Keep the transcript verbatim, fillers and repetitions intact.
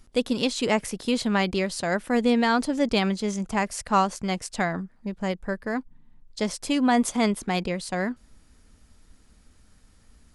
They can issue execution, my dear sir, for the amount of the damages and tax costs next term, replied Perker. Just two months hence, my dear sir.